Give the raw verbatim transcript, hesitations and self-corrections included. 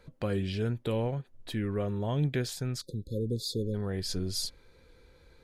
by Gento to run long-distance competitive sailing races.